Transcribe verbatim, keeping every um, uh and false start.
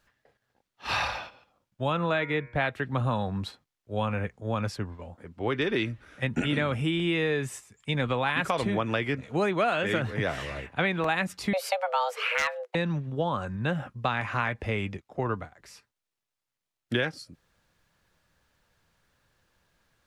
One-legged Patrick Mahomes won a, won a Super Bowl. Hey, boy, did he. And, you know, he is, you know, the last You called two, him one-legged? Well, he was. He, yeah, right. I mean, the last two Super Bowls have been won by high-paid quarterbacks. Yes.